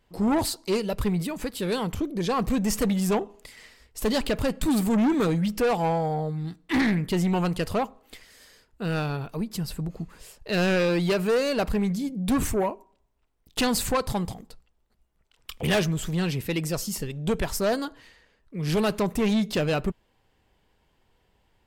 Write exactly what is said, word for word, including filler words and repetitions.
course, et l'après-midi, en fait, il y avait un truc déjà un peu déstabilisant. C'est-à-dire qu'après tout ce volume, huit heures en quasiment vingt-quatre heures, euh, ah oui, tiens, ça fait beaucoup, euh, il y avait l'après-midi deux fois, quinze fois trente trente. Et là, je me souviens, j'ai fait l'exercice avec deux personnes, Jonathan Terry qui avait à peu